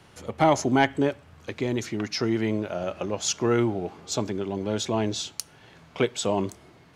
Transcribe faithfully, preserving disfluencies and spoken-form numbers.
A powerful magnet, again, if you're retrieving a, a lost screw or something along those lines, clips on